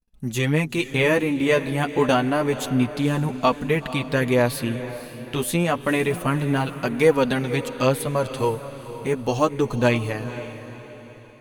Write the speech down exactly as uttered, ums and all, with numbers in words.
ਜਿਵੇਂ ਕਿ air India ਦੀਆਂ ਉਡਾਣਾਂ ਵਿੱਚ ਨੀਤੀਆਂ ਨੂੰ ਅਪਡੇਟ ਕੀਤਾ ਗਿਆ ਸੀ, ਤੁਸੀਂ ਆਪਣੇ ਰਿਫੰਡ ਨਾਲ ਅੱਗੇ ਵਧਣ ਵਿੱਚ ਅਸਮਰੱਥ ਹੋ। ਇਹ ਬਹੁਤ ਦੁਖਦਾਈ ਹੈ।